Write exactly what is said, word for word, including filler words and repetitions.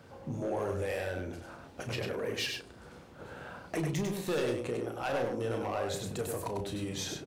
more than a generation. I do think, and I don't minimize the difficulties